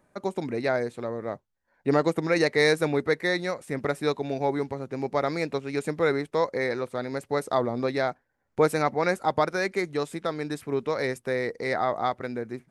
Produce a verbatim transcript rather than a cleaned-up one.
acostumbré ya a eso, la verdad. Yo me acostumbré ya que desde muy pequeño siempre ha sido como un hobby, un pasatiempo para mí. Entonces yo siempre he visto eh, los animes pues hablando ya pues en japonés. Aparte de que yo sí también disfruto este, eh, a- a aprender